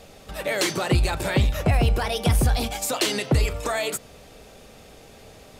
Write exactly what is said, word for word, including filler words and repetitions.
Everybody got pain, everybody got something, something that they afraid.